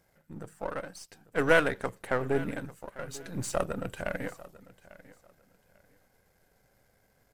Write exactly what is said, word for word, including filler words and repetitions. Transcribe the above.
in the forest, a relic of Carolinian forest in southern Ontario.